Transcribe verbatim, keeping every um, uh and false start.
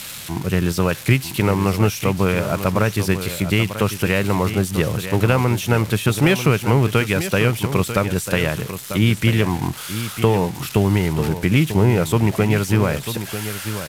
реализовать. Критики нам нужны, чтобы отобрать из этих идей то, что реально можно сделать. Но когда мы начинаем это все смешивать, мы в итоге остаемся просто там, где стояли. И пилим то, что умеем уже пилить, мы особо никуда не развиваемся.